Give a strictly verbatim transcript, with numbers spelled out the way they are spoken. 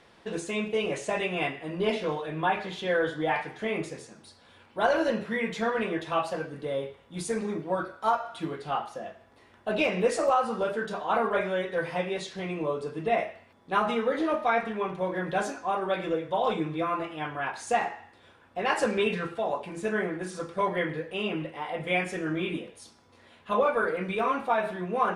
The same thing as setting an initial in MiktoShare's reactive training systems. Rather than predetermining your top set of the day, you simply work up to a top set. Again, this allows a lifter to auto-regulate their heaviest training loads of the day. Now, the original five three one program doesn't auto-regulate volume beyond the AMRAP set. And that's a major fault, considering that this is a program aimed at advanced intermediates. However, in Beyond five three one,